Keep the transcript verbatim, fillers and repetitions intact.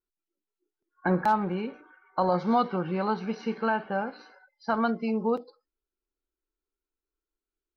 En canvi, a les motos i a les bicicletes s'ha mantingut